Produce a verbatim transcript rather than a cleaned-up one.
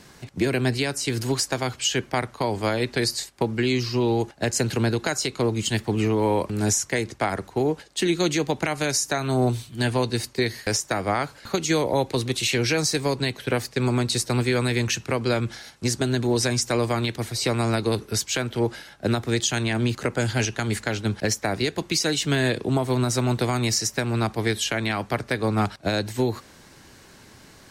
Biorę mediację w dwóch stawach przy Parkowej, to jest w pobliżu Centrum Edukacji Ekologicznej, w pobliżu skateparku, czyli chodzi o poprawę stanu wody w tych stawach. Chodzi o, o pozbycie się rzęsy wodnej, która w tym momencie stanowiła największy problem. Niezbędne było zainstalowanie profesjonalnego sprzętu napowietrzania mikropęcherzykami w każdym stawie. Podpisaliśmy umowę na zamontowanie systemu napowietrzania opartego na dwóch